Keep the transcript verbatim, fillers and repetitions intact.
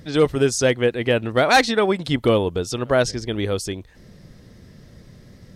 to do it for this segment. Again, actually, no, we can keep going a little bit. So Nebraska is going to be hosting